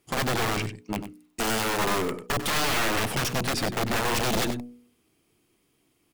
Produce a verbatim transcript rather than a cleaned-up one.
prendre des orangeries. Mmh. Et euh, autant euh, en Franche-Comté, c'est pas de l'orangerie.